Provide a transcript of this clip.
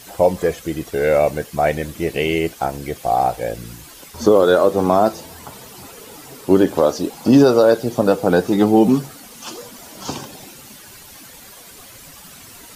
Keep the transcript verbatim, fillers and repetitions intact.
kommt der Spediteur mit meinem Gerät angefahren. So, der Automat wurde quasi dieser Seite von der Palette gehoben.